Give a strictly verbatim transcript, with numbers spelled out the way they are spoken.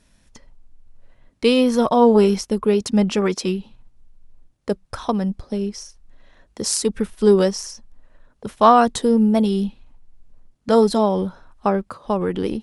These are always the great majority, the commonplace, the superfluous, the far too many. Those all are cowardly.